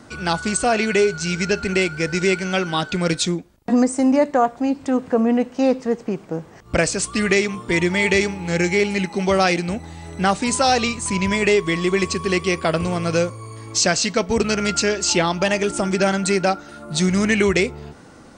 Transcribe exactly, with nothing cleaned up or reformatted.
നഫീസ അലിയുടെ ജീവിതത്തിന്റെ ഗതിവേഗങ്ങൾ മാറ്റിമറിച്ചു. Miss India taught me to communicate with people. പ്രശസ്തിയുടെയും പെരുമയുടെയും നെറുകയിൽ നിൽക്കുമ്പോഴായിരുന്നു നഫീസ അലി സിനിമയുടെ വെള്ളി വെളിച്ചത്തിലേക്ക് കടന്നു വന്നത്. ശശി കപൂർ നിർമ്മിച്ച് ശ്യാം ബെനഗൽ സംവിധാനം ചെയ്ത ജുനൂനിലൂടെ